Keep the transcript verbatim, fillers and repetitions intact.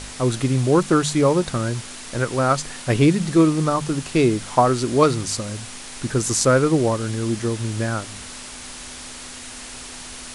I was getting more thirsty all the time, and at last I hated to go to the mouth of the cave, hot as it was inside, because the sight of the water nearly drove me mad.